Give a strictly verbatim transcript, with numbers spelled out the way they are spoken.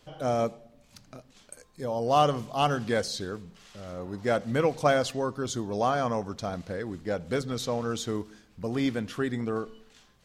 Uh, you know, a lot of honored guests here. Uh, we've got middle-class workers who rely on overtime pay. We've got business owners who believe in treating their